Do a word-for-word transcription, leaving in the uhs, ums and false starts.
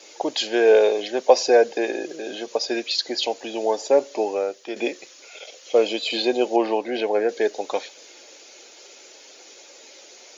Écoute, je vais, euh, je vais passer à des, je vais passer à des petites questions plus ou moins simples pour euh, t'aider. Enfin, je suis généreux aujourd'hui, j'aimerais bien payer ton café.